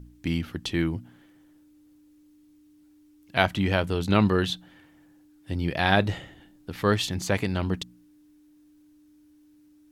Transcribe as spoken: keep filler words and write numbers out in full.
B for two. After you have those numbers, then you add the first and second number